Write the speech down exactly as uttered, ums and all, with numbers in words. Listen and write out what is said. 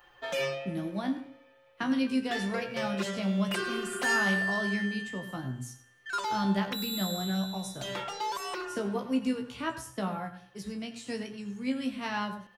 No one? How many of you guys right now understand what's inside all your mutual funds? Um, that would be no one also. So what we do at Capstar is we make sure that you really have